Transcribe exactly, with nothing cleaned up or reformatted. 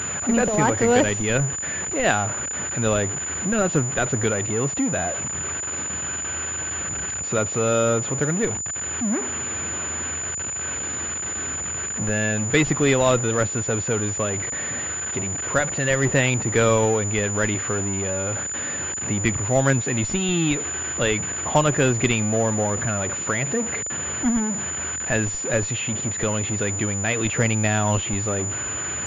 that seems like a good idea. Yeah. And they're like, no, that's a that's a good idea. Let's do that. So that's uh that's what they're gonna do. Mm-hmm. Then basically a lot of the rest of this episode is like getting prepped and everything to go and get ready for the uh, the big performance. And you see like Honoka's getting more and more kind of like frantic. Mm-hmm. As as she keeps going, she's like doing nightly training now. She's like